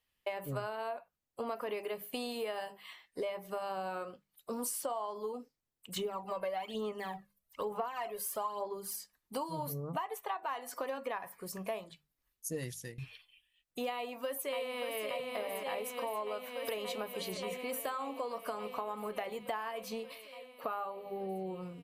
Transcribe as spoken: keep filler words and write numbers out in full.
Leva uma coreografia, leva um solo de alguma bailarina, ou vários solos, dos uhum. vários trabalhos coreográficos, entende? Sei, sei. E aí você, aí você, é, você a escola você, preenche uma ficha de inscrição, colocando qual a modalidade, qual